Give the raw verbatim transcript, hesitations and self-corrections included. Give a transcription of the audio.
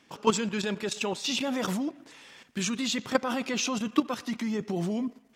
Je vais poser une deuxième question. Si je viens vers vous, puis je vous dis, j'ai préparé quelque chose de tout particulier pour vous,